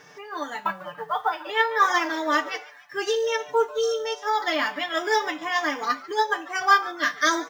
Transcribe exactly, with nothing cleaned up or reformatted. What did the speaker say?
ไม่เอาอะไรมาวัดก็เคยไม่เอาอะไรมาวัดเนี่ยคือยิ่งเลี่ยงพูดยิ่งไม่ชอบเลยอ่ะเรื่องแล้วเรื่องมันแค่อะไรวะเรื่องมันแค่ว่ามึงอ่ะเอา